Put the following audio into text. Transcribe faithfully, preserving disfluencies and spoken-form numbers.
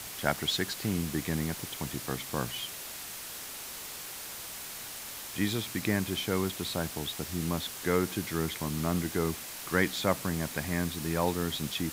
chapter sixteen, beginning at the twenty-first verse. Jesus began to show his disciples that he must go to Jerusalem and undergo great suffering at the hands of the elders and chief